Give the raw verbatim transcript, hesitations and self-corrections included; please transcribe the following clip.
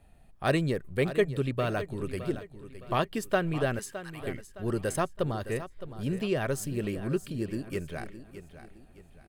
அறிஞர் வெங்கட் துலிபாலா கூறுகையில், பாகிஸ்தான் மீதான சாசனைகள் ஒரு தசாப்தமாக இந்திய அரசியலை உலுக்கியது என்றார்.